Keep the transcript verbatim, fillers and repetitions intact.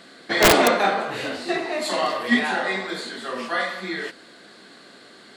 So our future A-listers are right here.